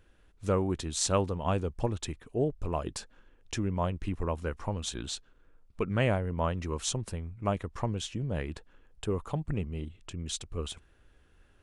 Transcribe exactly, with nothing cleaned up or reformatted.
though it is seldom either politic or polite to remind people of their promises. But may I remind you of something like a promise you made to accompany me to Mister Percival?